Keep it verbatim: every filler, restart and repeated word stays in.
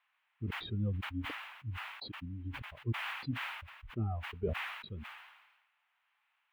collectionneur de musique, c'est une musique automatique par Robertson.